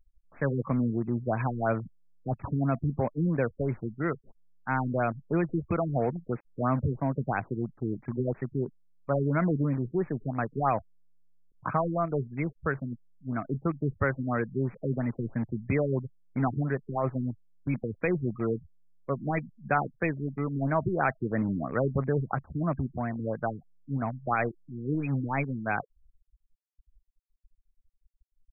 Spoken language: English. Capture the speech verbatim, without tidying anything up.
several communities that have a ton of people in their Facebook groups. And uh, it was just put on hold just for our own personal capacity to, to go execute. But I remember doing this research, I'm like, wow, how long does this person, you know, it took this person or this organization to build, you know, one hundred thousand people Facebook group, but my, that Facebook group might not be active anymore, right? But there's a ton of people in there that, you know, by reigniting that